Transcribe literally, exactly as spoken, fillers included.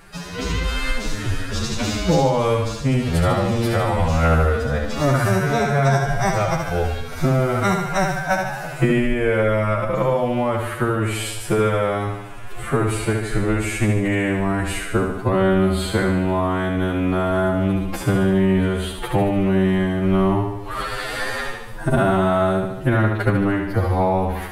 我平常小儿子，и almost the first exhibition game I should play in the same line, and um, he just told me, you know, uh, you're not gonna make the Hall of